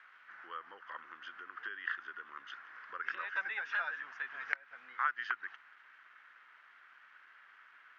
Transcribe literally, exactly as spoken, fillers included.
وموقع مهم جدا وتاريخي زاد مهم جدا. بارك الله فيك. عادي جدا.